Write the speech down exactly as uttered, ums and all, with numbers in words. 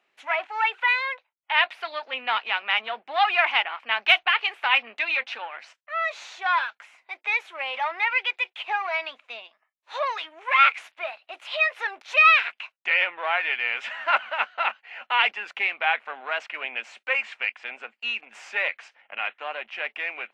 Rifle I found? Absolutely not, young man. You'll blow your head off. Now get back inside and do your chores. Oh, shucks. At this rate, I'll never get to kill anything. Holy rackspit! It's Handsome Jack! Damn right it is. I just came back from rescuing the space fixins of Eden six, and I thought I'd check in with